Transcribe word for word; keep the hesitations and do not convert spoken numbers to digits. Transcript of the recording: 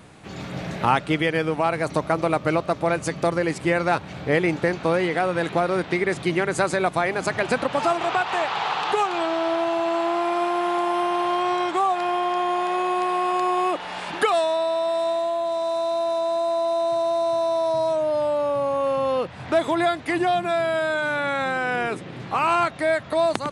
Aquí viene Edu Vargas tocando la pelota por el sector de la izquierda. El intento de llegada del cuadro de Tigres. Quiñones hace la faena, saca el centro, pasado, remate. ¡Gol! ¡Gol! ¡De Julián Quiñones! ¡Ah, qué cosa!